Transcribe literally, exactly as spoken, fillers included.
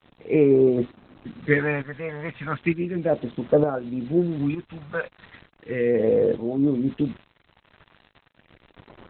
e per vedere invece i nostri video andate sul canale di w w w punto youtube